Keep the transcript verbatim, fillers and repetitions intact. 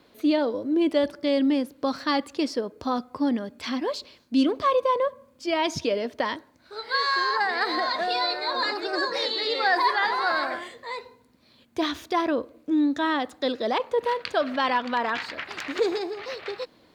سیاه و مداد قرمز با خطکش و پاک کن و تراش بیرون پریدن و جشن گرفتن. دفتر رو اونقدر قلقلک دادن تا ورق ورق شد.